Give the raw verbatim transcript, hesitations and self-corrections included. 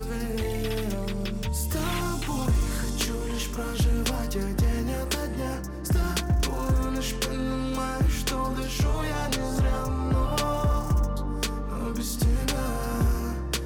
С тобой хочу лишь проживать я день ото дня. С тобой лишь понимаю, что дышу я не зря. Но, но без тебя